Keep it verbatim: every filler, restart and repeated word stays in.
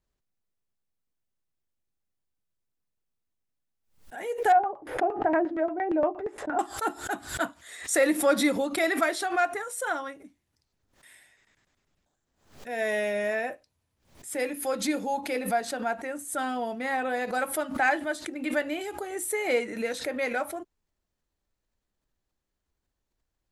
Então, fantasma é a melhor opção. Se ele for de Hulk, ele vai chamar atenção, hein? É, se ele for de Hulk, ele vai chamar atenção. Homem-Aranha. Agora, fantasma, acho que ninguém vai nem reconhecer ele. Ele acho que é melhor fantasma.